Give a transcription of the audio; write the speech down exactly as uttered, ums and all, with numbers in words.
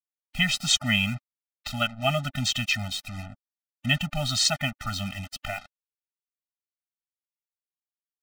Pierce the screen to let one of the constituents through, and interpose a second prism in its path.